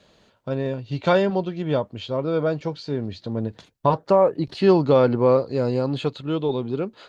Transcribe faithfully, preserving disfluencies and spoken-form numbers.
Hani hikaye modu gibi yapmışlardı ve ben çok sevmiştim. Hani hatta iki yıl galiba, yani yanlış hatırlıyor da olabilirim.